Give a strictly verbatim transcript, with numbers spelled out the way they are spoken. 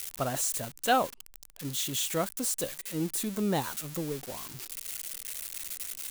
But I stepped out, and she struck the stick into the mat of the wigwam.